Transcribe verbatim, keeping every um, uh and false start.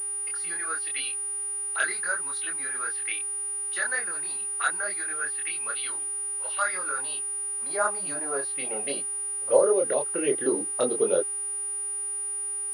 X university, Aligarh ముస్లిం university, చెన్నైలోని అన్నా university మరియు ఒహాయోలోని మియామి యూనివర్సిటీ నుండి గౌరవ డాక్టరేట్లు అందుకున్నారు.